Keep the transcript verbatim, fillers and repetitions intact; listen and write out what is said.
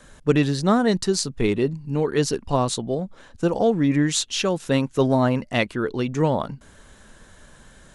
but it is not anticipated, nor is it possible, that all readers shall think the line accurately drawn.